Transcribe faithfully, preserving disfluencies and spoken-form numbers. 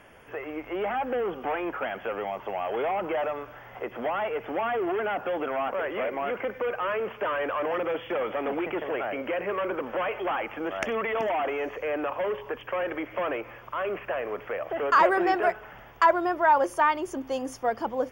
You have those brain cramps every once in a while. We all get them. It's why it's why we're not building rockets, right, you, right, Mark? You could put Einstein on one of those shows, on The Weakest Link, right. and get him under the bright lights in the right. studio audience, and the host that's trying to be funny, Einstein would fail. So I remember, I remember I was signing some things for a couple of